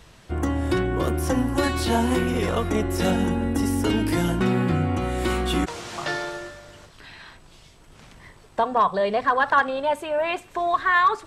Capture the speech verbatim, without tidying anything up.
หมดทั้งหัวใจยกให้เธอที่สำคัญต้องบอกเลยนะคะว่าตอนนี้เนี่ยซีรีส์ Full House